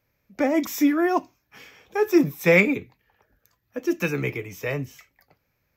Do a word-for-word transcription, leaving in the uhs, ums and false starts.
bag cereal? That's insane. That just doesn't make any sense.